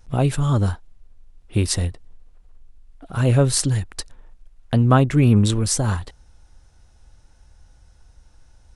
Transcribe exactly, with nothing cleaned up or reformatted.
"My father," he said, "I have slept, and my dreams were sad."